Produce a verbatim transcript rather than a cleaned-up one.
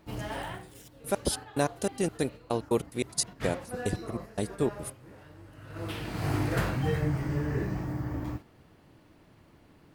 Felly nad ydynt yn cael gwrthwynebiad neu hormonau twf.